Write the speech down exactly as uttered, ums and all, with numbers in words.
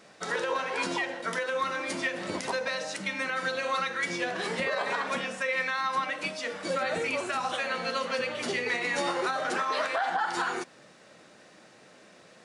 I really wanna eat you, I really wanna meet you. You're the best chicken and I really wanna greet you. Yeah, man, what you saying now? I wanna eat you. Spicy sauce and a little bit of kitchen, man. I don't know, man.